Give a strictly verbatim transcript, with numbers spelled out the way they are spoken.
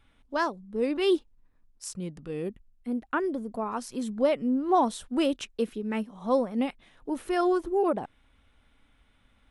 "Well, booby," sneered the bird, "and under the grass is wet moss which, if you make a hole in it, will fill with water."